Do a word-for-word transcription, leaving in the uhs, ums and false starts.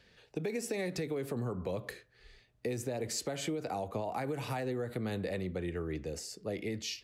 The biggest thing I take away from her book is that, especially with alcohol, I would highly recommend anybody to read this. Like, it's